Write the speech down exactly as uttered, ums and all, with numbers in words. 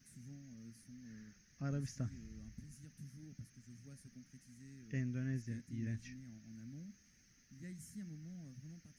Arabistan. Endonezya, iğrenç.